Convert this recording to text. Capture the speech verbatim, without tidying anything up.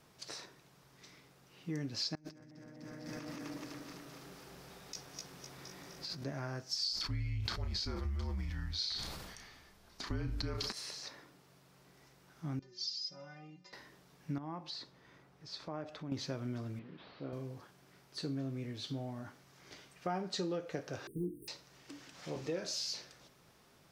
here in the center. So that's three twenty-seven millimeters. Thread depth on this side knobs is five twenty-seven millimeters, so two millimeters more. If I'm to look at the height of this,